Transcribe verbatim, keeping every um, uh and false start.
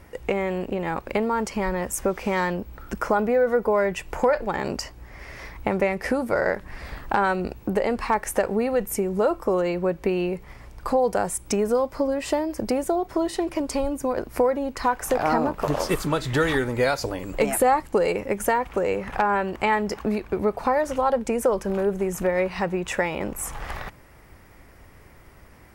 in, you know, in Montana, Spokane, the Columbia River Gorge, Portland, and Vancouver, um, the impacts that we would see locally would be coal dust, diesel pollution. So diesel pollution contains more forty toxic oh. chemicals. It's, it's much dirtier than gasoline. Exactly, yeah. exactly. Um, and it requires a lot of diesel to move these very heavy trains.